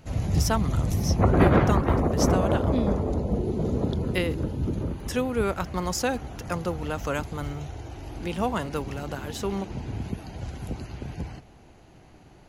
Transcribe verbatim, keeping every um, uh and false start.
tillsammans utan att bli störda. Mm. Eh, tror du att man har sökt en doula för att man vill ha en doula där? Så